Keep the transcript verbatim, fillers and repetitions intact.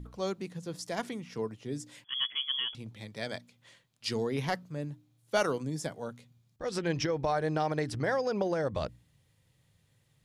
workload because of staffing shortages in the pandemic. Jory Heckman, Federal News Network. President Joe Biden nominates Marilyn Malerba